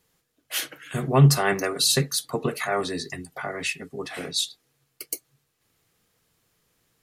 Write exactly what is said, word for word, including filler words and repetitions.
At one time there were six public houses in the parish of Woodhurst.